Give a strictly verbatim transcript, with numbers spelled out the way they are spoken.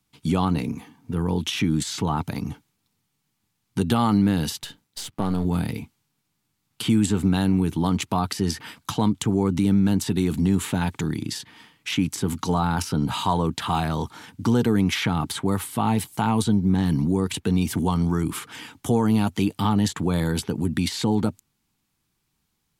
yawning, their old shoes slapping. The dawn mist spun away. Queues of men with lunchboxes clumped toward the immensity of new factories, sheets of glass and hollow tile, glittering shops where five thousand men worked beneath one roof, pouring out the honest wares that would be sold up